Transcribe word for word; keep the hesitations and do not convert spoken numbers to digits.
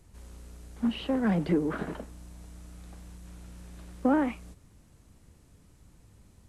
Well, sure I do. Why?